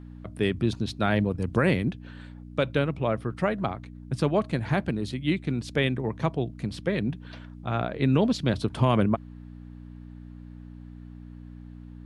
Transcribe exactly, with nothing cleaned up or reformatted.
up their business name or their brand, but don't apply for a trademark. And so what can happen is that you can spend, or a couple can spend, uh, enormous amounts of time and money